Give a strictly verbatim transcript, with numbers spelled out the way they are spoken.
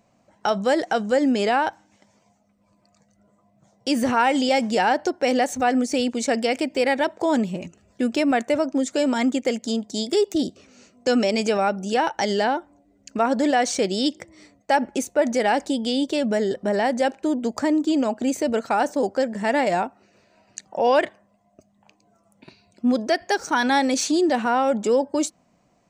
अव्वल अव्वल मेरा इजहार लिया गया तो पहला सवाल मुझसे यही पूछा गया कि तेरा रब कौन है, क्योंकि मरते वक्त मुझको ईमान की तलकीन की गई थी। तो मैंने जवाब दिया अल्लाह वाहिद ला शरीक। तब इस पर जरा की गई कि भला जब तू दुखन की नौकरी से बर्खास्त होकर घर आया और मुद्दत तक खाना नशीन रहा और जो कुछ